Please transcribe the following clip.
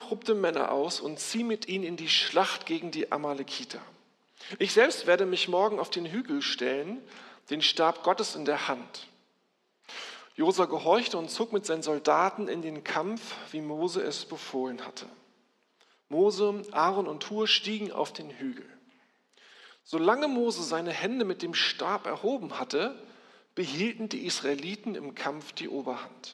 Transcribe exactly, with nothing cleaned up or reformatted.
truppte Männer aus und zieh mit ihnen in die Schlacht gegen die Amalekiter. Ich selbst werde mich morgen auf den Hügel stellen, den Stab Gottes in der Hand. Josua gehorchte und zog mit seinen Soldaten in den Kampf, wie Mose es befohlen hatte. Mose, Aaron und Hur stiegen auf den Hügel. Solange Mose seine Hände mit dem Stab erhoben hatte, behielten die Israeliten im Kampf die Oberhand.